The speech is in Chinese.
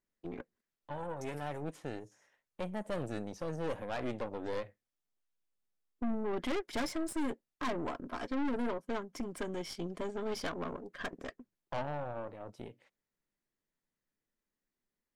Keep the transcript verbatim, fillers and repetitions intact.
哦，原来如此。哎，那这样子你算是很爱运动，对不对？嗯，我觉得比较像是爱玩吧，就没有那种非常竞争的心，但是会想玩玩看这样。哦，了解。